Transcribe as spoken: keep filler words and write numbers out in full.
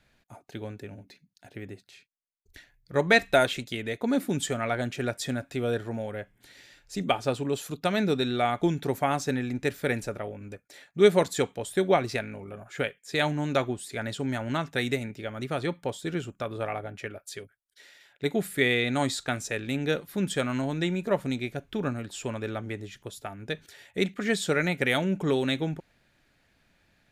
altri contenuti. Arrivederci. Roberta ci chiede come funziona la cancellazione attiva del rumore. Si basa sullo sfruttamento della controfase nell'interferenza tra onde. Due forze opposte uguali si annullano, cioè se a un'onda acustica ne sommiamo un'altra identica ma di fasi opposte, il risultato sarà la cancellazione. Le cuffie noise cancelling funzionano con dei microfoni che catturano il suono dell'ambiente circostante e il processore ne crea un clone con